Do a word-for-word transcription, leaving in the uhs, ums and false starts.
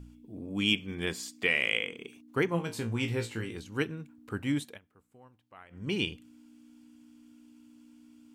Weedness Day. Great Moments in Weed History is written, produced, and performed by me,